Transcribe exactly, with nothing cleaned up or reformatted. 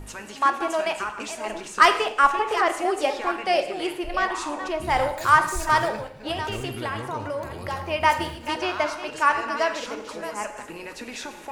మధ్యలోనే ఆపేశారు. అయితే అప్పటి వరకు ఎప్పుడైతే ఈ సినిమాను షూట్ చేశారో ఆ సినిమాను ఏటీటీ ప్లాట్ఫామ్ లో గతేడాది విజయదశమి కానుకగా విడుదల చేశారు.